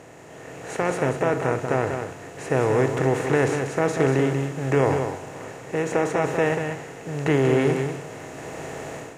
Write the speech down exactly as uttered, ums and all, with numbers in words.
Ça, c'est pas dental, c'est rétroflexe. Ça se lit do. Et ça, ça fait D.